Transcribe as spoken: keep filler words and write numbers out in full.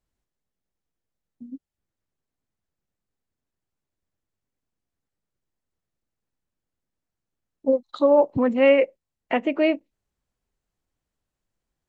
देखो, मुझे ऐसी कोई